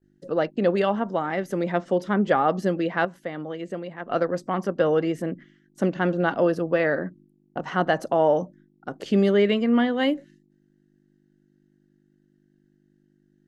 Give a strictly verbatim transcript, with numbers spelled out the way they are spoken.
like, you know, we all have lives and we have full-time jobs and we have families and we have other responsibilities. And sometimes I'm not always aware of how that's all accumulating in my life.